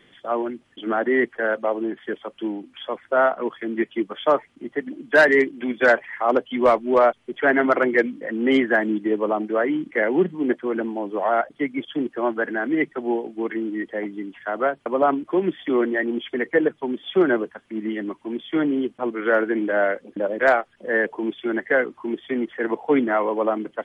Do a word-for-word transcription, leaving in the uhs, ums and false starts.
ساون ژمارەیە کە با بڵێن سێسەد و شەستا ئەو خوێندێکی بە شەست ئیتر جارێک دوو جار حاڵەتی وا بووە بتوانە ئەمە ڕەنگە نەیزانی بێ بەڵام دوایی کە ورد بوونەتەوە لەم مۆزوعە تێگەیشتوونەوە بەرنامەیە کە بۆ گۆڕینی نتایجی انتخابات بەڵام کۆمیسیۆن یعنی مشکلەکە لە کۆمیسیۆنە بە تەفصیلی ئەمە کۆمیسیۆنی هەڵبژاردن لە عێراق کۆمیسیۆنەکە کۆمیسیۆنی سەربەخۆی ناوە بەڵام